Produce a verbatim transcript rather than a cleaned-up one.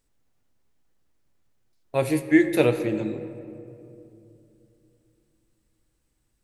Hafif büyük tarafıyla mı?